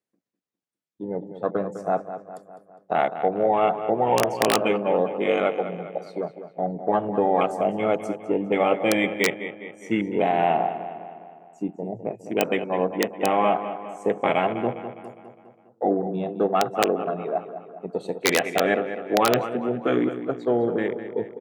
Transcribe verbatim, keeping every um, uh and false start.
Y me puse a pensar, o sea, cómo, ha- cómo avanzó la tecnología de la comunicación, aun cuando hace años existía el debate de que si la, si, ¿cómo se- si la tecnología estaba separando o uniendo más a la humanidad. Entonces quería saber cuál es tu punto de vista sobre